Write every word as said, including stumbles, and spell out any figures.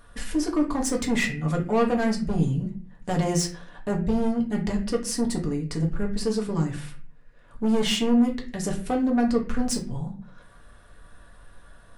The physical constitution of an organized being, that is, a being adapted suitably to the purposes of life, we assume it as a fundamental principle